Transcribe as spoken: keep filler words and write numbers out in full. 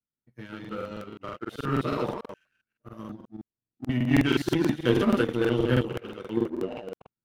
and uh, Doctor Cerezo. Um, you, you just see these guys, sometimes they only have like a little wall